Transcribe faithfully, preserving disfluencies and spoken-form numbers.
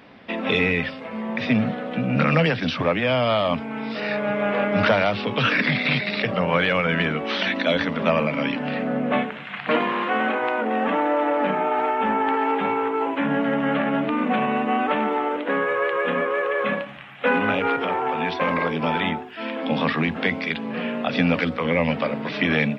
Eh, es decir, no, no había censura, había un cagazo que nos moríamos de miedo cada vez que empezaba la radio. En una época, cuando yo estaba en Radio Madrid con José Luis Péquer, haciendo aquel programa para Profiden,